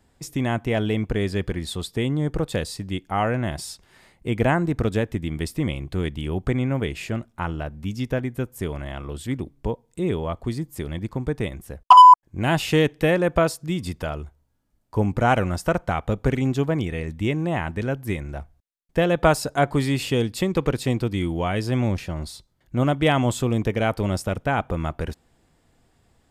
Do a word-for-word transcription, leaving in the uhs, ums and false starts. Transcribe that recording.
destinati alle imprese per il sostegno ai processi di R and S e grandi progetti di investimento e di Open Innovation alla digitalizzazione, allo sviluppo e o acquisizione di competenze. Nasce Telepass Digital. Comprare una startup per ringiovanire il D N A dell'azienda. Telepass acquisisce il cento per cento di Wise Emotions. Non abbiamo solo integrato una startup, ma per